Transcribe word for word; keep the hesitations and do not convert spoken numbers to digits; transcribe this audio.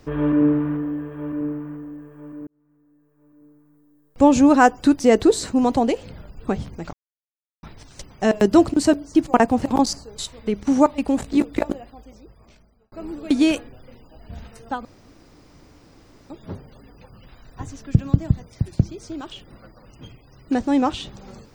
Bonjour à toutes et à tous, vous m'entendez? Oui, d'accord. Euh, donc nous sommes ici pour la conférence sur les pouvoirs et conflits au cœur de la fantaisie. Comme vous voyez... Pardon. Ah, c'est ce que je demandais en fait. Si, si, il marche. Maintenant il marche.